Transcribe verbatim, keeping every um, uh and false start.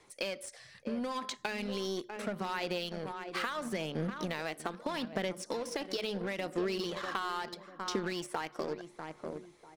It's not only providing housing, you know, at some point, but it's also getting rid of really hard to recycle